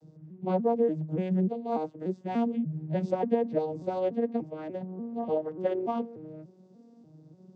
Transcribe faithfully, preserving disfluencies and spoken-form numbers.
My brother is grieving the loss of his family inside their jail in solitary confinement for over ten months.